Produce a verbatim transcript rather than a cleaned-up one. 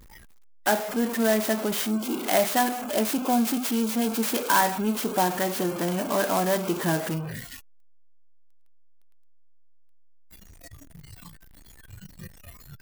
अब थोड़ा सा क्वेश्चन कि ऐसा ऐसी कौन सी चीज है जिसे आदमी छुपाकर चलता है और औरत दिखाकर?